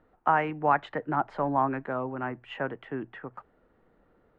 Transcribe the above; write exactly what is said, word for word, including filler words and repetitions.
I watched it not so long ago when I showed it to, to a